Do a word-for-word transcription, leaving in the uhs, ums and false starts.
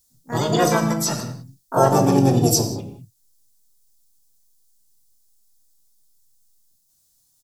Bana biraz anlatsana. Oradan benimle bir gezelim.